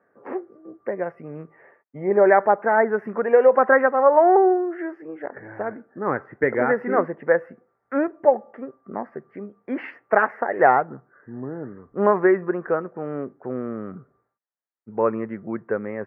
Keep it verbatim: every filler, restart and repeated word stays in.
pegasse em mim. E ele olhar pra trás, assim, quando ele olhou pra trás já tava longe, assim, já, sabe? Não, se pegasse... Assim, não, se tivesse um pouquinho... Nossa, tinha me estraçalhado. Mano. Uma vez brincando com, com bolinha de gude também,